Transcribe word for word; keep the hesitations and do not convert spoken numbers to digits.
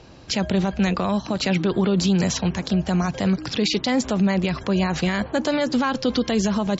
prywatnego, chociażby urodziny są takim tematem, który się często w mediach pojawia. Natomiast warto tutaj zachować